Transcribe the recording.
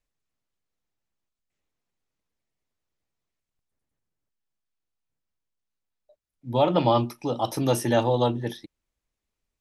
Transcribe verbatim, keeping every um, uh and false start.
Bu arada mantıklı. Atın da silahı olabilir.